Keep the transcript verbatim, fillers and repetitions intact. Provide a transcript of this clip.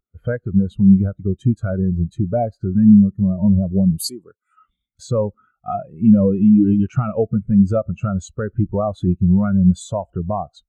effectiveness when you have to go two tight ends and two backs, because then you can only have one receiver. So, uh, you know, you, you're trying to open things up and trying to spread people out so you can run in a softer box.